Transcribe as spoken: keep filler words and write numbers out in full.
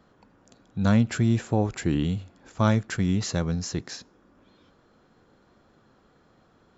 nine three four three five three seven six